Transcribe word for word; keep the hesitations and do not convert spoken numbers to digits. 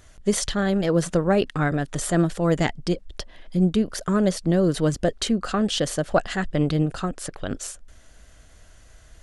This time it was the right arm of the semaphore that dipped, and Duke's honest nose was but too conscious of what happened in consequence.